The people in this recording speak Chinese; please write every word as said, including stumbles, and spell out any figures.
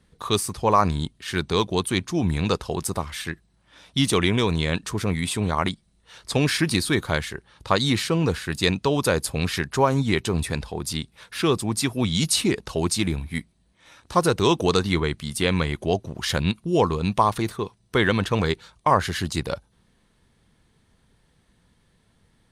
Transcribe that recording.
科斯托拉尼是德国最著名的投资大师。一九零六年出生于匈牙利，从十几岁开始，他一生的时间都在从事专业证券投机，涉足几乎一切投机领域。他在德国的地位比肩美国股神沃伦·巴菲特，被人们称为二十世纪的